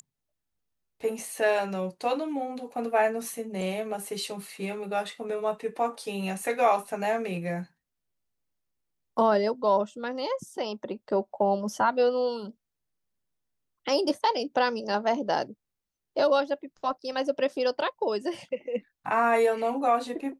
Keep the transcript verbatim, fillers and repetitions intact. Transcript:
Pensando, todo mundo quando vai no cinema, assistir um filme, gosta de comer uma pipoquinha. Você gosta, né, amiga? Olha, eu gosto, mas nem é sempre que eu como, sabe? Eu não. É indiferente pra mim, na verdade. Eu gosto da pipoquinha, mas eu prefiro outra coisa. Ai, eu não gosto de